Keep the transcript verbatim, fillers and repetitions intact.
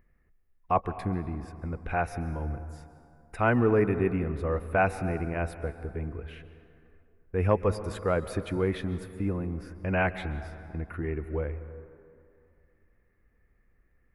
opportunities, and the passing moments. Time-related idioms are a fascinating aspect of English. They help us describe situations, feelings, and actions in a creative way.